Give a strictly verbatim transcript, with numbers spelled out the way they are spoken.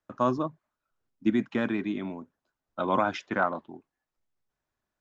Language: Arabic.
طازة دي بتجري ري ايمود، فبروح اشتري على طول.